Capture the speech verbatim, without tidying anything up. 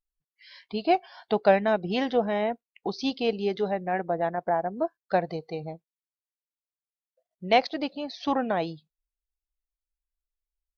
ठीक है, तो कर्णाभील जो है उसी के लिए जो है नड़ बजाना प्रारंभ कर देते हैं। नेक्स्ट देखिए सुरनाई।